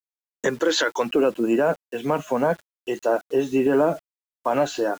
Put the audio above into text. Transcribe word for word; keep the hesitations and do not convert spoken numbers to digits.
enpresa konturatu dira smartphoneak eta ez direla panazea.